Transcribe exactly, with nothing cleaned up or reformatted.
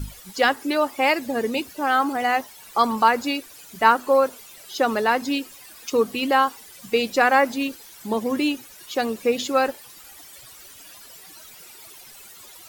ज्यांतल्यो हेर धर्मीक थळां म्हळ्यार अंबाजी, डाकोर, शमलाजी, छोटीला, बेचाराजी, महुडी, शंखेश्वर,